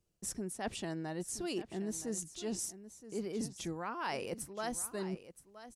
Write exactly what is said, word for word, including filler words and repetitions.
misconception that it's sweet, and this is just, and this is it is dry. It's less than it's less